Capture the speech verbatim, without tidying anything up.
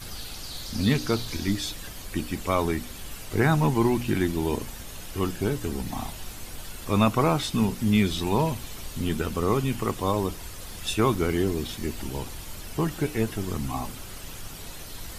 Мне, как лист пятипалый, прямо в руки легло, только этого мало. Понапрасну ни зло, ни добро не пропало, все горело светло, только этого мало.